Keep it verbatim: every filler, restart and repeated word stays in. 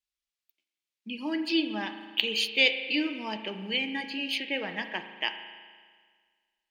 日本人は決してユーモアと無縁な人種ではなかった。